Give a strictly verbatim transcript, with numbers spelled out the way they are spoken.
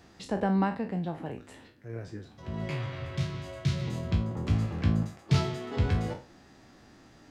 Està tan maca que ens ha oferit. Gràcies.